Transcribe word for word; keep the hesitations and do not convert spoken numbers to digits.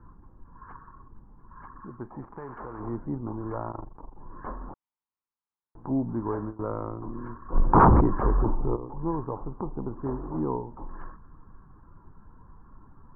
La persistenza dei film nella pubblico e nella perché c'è questo, non lo so, forse perché io